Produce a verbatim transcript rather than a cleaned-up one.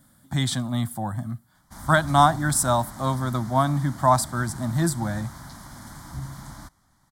patiently for him. Fret not yourself over the one who prospers in his way,